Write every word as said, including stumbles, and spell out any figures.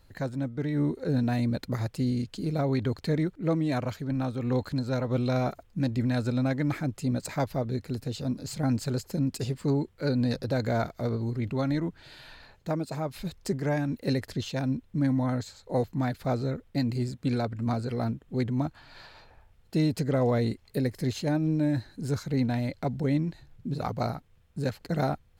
ካዝነብሪው ናይ መጥባሕቲ ክኢላዊ ዶክተር እዩ ሎሚ ኣራኺብና ዘሎ ክንዛረበላ መዲብና ዘለና ግን ሓንቲ መጽሓፍ ኣብ ክልተ ሽሕን ዕስራን ሰለስተ ጽሒፉ ንዕዳጋ ውሪድዋ ነይሩ ታ መጽሓፍ ትግራያን ኤሌክትሪሽያን ሜሞirs of my father and his beloved motherland ወይ ድማ ቲ ትግራዋይ ኤሌክትሪሽያን ዝኽሪ ናይ ኣቦይን ብዛዕባ ዘፍቅራ